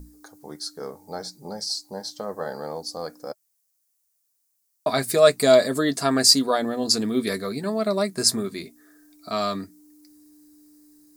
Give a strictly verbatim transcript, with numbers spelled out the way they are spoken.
a couple weeks ago. Nice, nice, nice job, Ryan Reynolds. I like that. I feel like uh, every time I see Ryan Reynolds in a movie, I go, you know what? I like this movie. Um,